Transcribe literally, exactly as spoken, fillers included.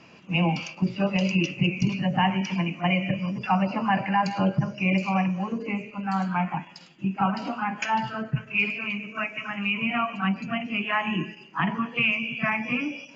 మేము కూర్చోగలిగి శక్తిని ప్రసాదించమని మరి ఇంతకు ముందు కవచం మరకలా స్తోత్రం కీలకం అని మూడు చేసుకున్నాం అనమాట. ఈ కవచం మరకలా స్తోత్రం కీలకం ఎందుకంటే మనం ఏదైనా ఒక మంచి పని చేయాలి అనుకుంటే ఏంటంటే